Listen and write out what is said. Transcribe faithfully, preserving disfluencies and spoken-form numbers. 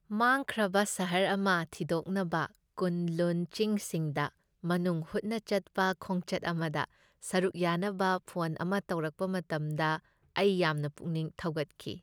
ꯃꯥꯡꯈ꯭ꯔꯕ ꯁꯍꯔ ꯑꯃ ꯊꯤꯗꯣꯛꯅꯕ ꯀꯨꯟ ꯂꯨꯟ ꯆꯤꯡꯁꯤꯡꯗ ꯃꯅꯨꯡ ꯍꯨꯠꯅ ꯆꯠꯄ ꯈꯣꯡꯆꯠ ꯑꯃꯗ ꯁꯔꯨꯛ ꯌꯥꯅꯕ ꯐꯣꯟ ꯑꯃ ꯇꯧꯔꯛꯄ ꯃꯇꯝꯗ ꯑꯩ ꯌꯥꯝꯅ ꯄꯨꯛꯅꯤꯡ ꯊꯧꯒꯠꯈꯤ ꯫